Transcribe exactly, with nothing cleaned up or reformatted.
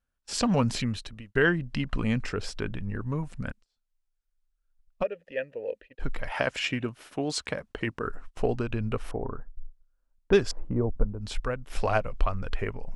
Someone seems to be very deeply interested in your movements. Out of the envelope, he took a half sheet of foolscap paper, folded into four. This he opened and spread flat upon the table.